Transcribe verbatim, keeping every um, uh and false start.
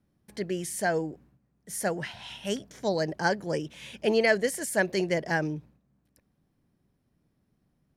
to be so so hateful and ugly. And you know, this is something that um